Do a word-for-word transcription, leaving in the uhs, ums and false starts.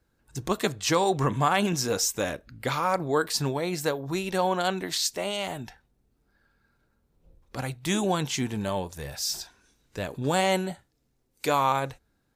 The book of Job reminds us that God works in ways that we don't understand. But I do want you to know this, that when God